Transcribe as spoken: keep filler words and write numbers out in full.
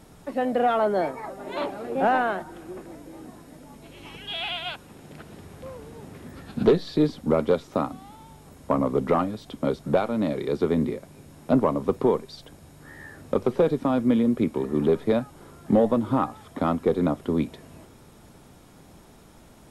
കണ്ടൊരാളെന്ന് This is Rajasthan, one of the driest, most barren areas of India, and one of the poorest. Of the thirty-five million people who live here, more than half can't get enough to eat.